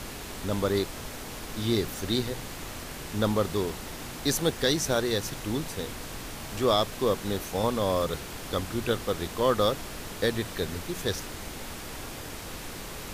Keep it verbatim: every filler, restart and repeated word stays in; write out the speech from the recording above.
Number ایک، یہ free ہے۔ نمبر دو، اس میں کئی سارے ایسے ٹولز ہیں جو آپ کو اپنے فون اور کمپیوٹر پر ریکارڈ اور ایڈٹ کرنے کی فیسلٹی